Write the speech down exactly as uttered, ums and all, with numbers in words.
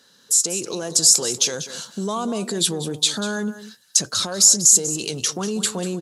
state legislature, lawmakers will return to Carson City in twenty twenty